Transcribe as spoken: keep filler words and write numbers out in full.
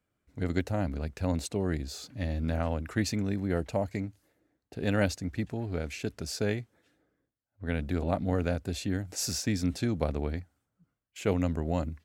We have a good time. We like telling stories. And now increasingly we are talking to interesting people who have shit to say. We're going to do a lot more of that this year. This is season two, by the way, show number one.